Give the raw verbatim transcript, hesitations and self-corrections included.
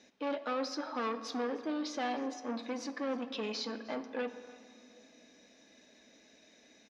It also holds military science and physical education and